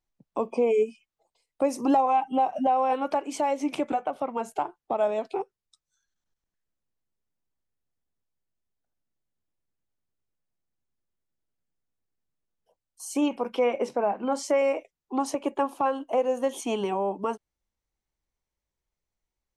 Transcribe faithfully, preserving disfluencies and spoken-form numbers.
Ok, pues la voy a, la, la voy a anotar. ¿Y sabes en qué plataforma está para verla? Sí, porque, espera, no sé, no sé qué tan fan eres del cine o más.